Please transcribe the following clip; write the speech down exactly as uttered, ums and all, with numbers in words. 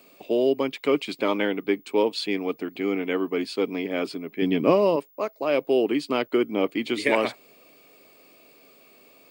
a whole bunch of coaches down there in the Big twelve seeing what they're doing, and everybody suddenly has an opinion. Oh, fuck Leipold. He's not good enough. He just yeah. lost.